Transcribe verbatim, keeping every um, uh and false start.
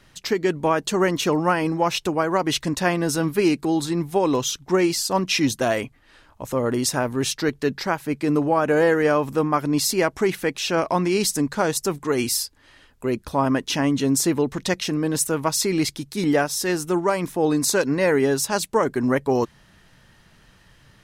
triggered by torrential rain washed away rubbish containers and vehicles in Volos, Greece on Tuesday. Authorities have restricted traffic in the wider area of the Magnesia prefecture on the eastern coast of Greece. Greek Climate Change and Civil Protection Minister Vasilis Kikilias says the rainfall in certain areas has broken records.